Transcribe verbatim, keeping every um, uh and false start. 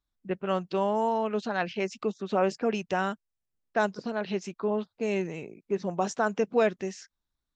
De pronto los analgésicos, tú sabes que ahorita tantos analgésicos que, que son bastante fuertes,